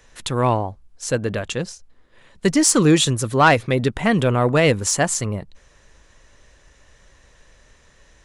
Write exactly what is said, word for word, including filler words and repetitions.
After all, said the Duchess, the disillusions of life may depend on our way of assessing it.